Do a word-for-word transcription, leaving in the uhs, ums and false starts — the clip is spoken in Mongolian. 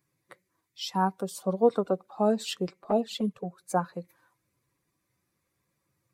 шаардаж сургуулиудад Польш хэл, Польшийн түүх заахыг